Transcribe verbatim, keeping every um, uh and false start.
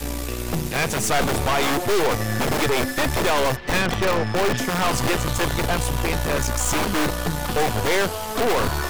That's at Cyber's Bayou four. You can get a fifty dollar half shell oyster house gift certificate and some fantastic seafood over there. Or